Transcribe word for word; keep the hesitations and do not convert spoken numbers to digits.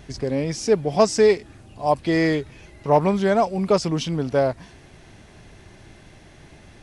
करें, इससे बहुत से आपके प्रॉब्लम्स जो है ना उनका सलूशन मिलता है।